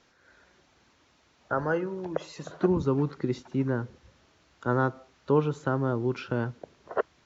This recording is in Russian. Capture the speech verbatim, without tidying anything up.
а мою сестру зовут кристина она тоже самая лучшая